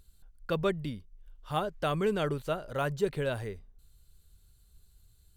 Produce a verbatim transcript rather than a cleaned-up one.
कबड्डी हा तामिळनाडूचा राज्य खेळ आहे.